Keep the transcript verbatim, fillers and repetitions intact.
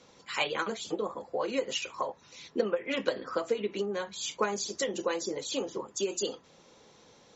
海洋的行动很活跃的时候，那么日本和菲律宾呢关系政治关系呢迅速接近。